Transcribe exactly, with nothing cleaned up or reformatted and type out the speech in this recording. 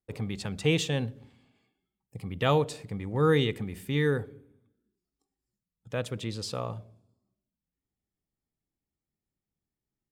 It can be temptation, it can be doubt, it can be worry, it can be fear. But that's what Jesus saw.